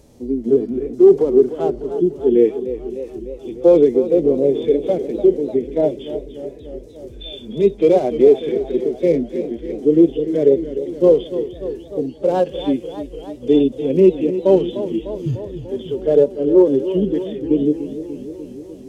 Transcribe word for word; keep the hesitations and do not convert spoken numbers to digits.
dopo aver fatto tutte le, le cose che devono essere fatte, dopo che il calcio smetterà di essere prepotente perché voler giocare a tutti i costi, comprarsi dei pianeti appositi per giocare a pallone, chiudersi delle